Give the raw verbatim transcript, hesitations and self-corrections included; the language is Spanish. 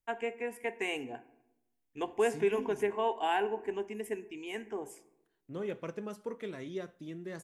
¿A qué crees que tenga? No puedes pedirle un Sí. consejo a algo que no tiene sentimientos. No, y aparte más porque la I A tiende a